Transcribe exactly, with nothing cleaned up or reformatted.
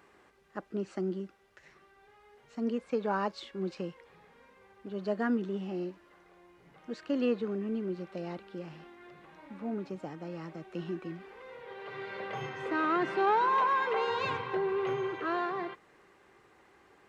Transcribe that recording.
अपने संगीत संगीत से जो आज मुझे जो जगह मिली है, उसके लिए जो उन्होंने मुझे तैयार किया है, वो मुझे ज़्यादा याद आते हैं दिन। सांसों में तुम